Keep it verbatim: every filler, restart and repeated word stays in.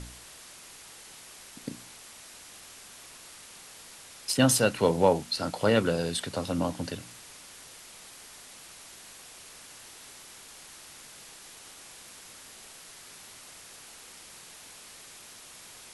Tiens, c'est à toi. Waouh, c'est incroyable euh, ce que tu es en train de me raconter là.